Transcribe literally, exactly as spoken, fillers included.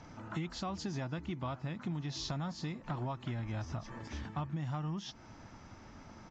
एक साल से ज्यादा की बात है कि मुझे सना से अगवा किया गया था। अब मैं हर रोज